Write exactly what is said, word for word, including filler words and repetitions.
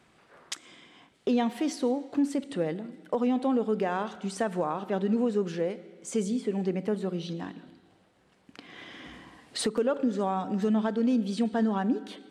et un faisceau conceptuel orientant le regard du savoir vers de nouveaux objets saisis selon des méthodes originales. Ce colloque nous, aura, nous en aura donné une vision panoramique